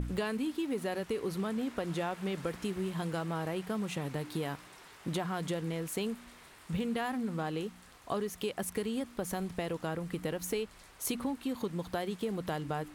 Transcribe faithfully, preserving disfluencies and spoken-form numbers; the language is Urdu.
گاندھی کی وزارت عظمیٰ نے پنجاب میں بڑھتی ہوئی ہنگامہ آرائی کا مشاہدہ کیا، جہاں جرنیل سنگھ بھنڈارنوالے اور اس کے عسکریت پسند پیروکاروں کی طرف سے سکھوں کی خود مختاری کے مطالبات